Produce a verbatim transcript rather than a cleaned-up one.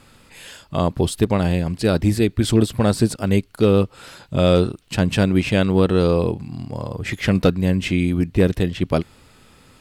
पोचते पण आहे. आमचे आधीचे एपिसोड्स पण असेच अनेक छान छान विषयांवर शिक्षण तज्ज्ञांशी, विद्यार्थ्यांशी, पाल